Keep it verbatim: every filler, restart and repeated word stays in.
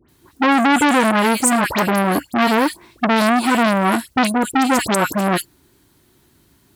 बै धोरोमारि जाना थादोंमोन आरो बेनि हारिमुआ तिब्बती जाथाराखैमोन।